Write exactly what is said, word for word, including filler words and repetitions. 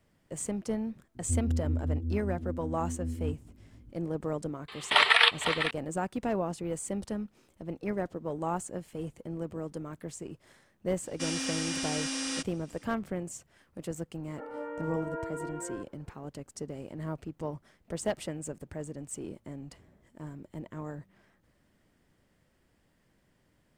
a symptom, a symptom of an irreparable loss of faith in liberal democracy. I'll say that again. Is Occupy Wall Street a symptom of an irreparable loss of faith in liberal democracy? This, again, framed by the theme of the conference, which is looking at the role of the presidency in politics today and how people, perceptions of the presidency and, um, and our